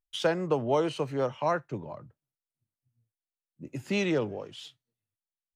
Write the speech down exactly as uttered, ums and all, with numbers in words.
send the voice of your heart to God, the ethereal voice.